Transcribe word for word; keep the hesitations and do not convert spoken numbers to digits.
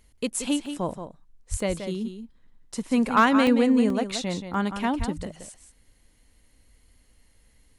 "It's hateful," said he, "to think I may win the election on account of this."